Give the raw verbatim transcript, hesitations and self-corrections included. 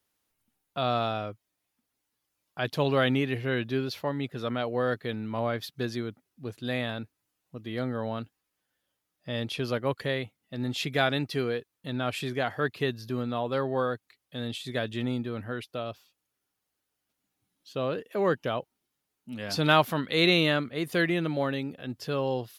uh, I told her I needed her to do this for me because I'm at work and my wife's busy with, with Lan, with the younger one. And she was like, okay. And then she got into it, and now she's got her kids doing all their work, and then she's got Janine doing her stuff. So it, it worked out. Yeah. So now from eight a.m., eight thirty in the morning until